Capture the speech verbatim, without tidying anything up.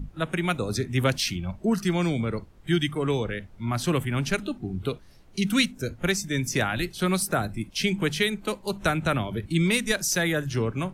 la prima dose di vaccino. Ultimo numero, più di colore, ma solo fino a un certo punto. I tweet presidenziali sono stati cinquecentottantanove, in media sei al giorno,